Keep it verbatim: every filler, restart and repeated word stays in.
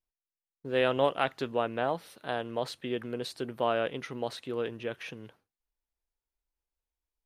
They are not active by mouth and must be administered via intramuscular injection.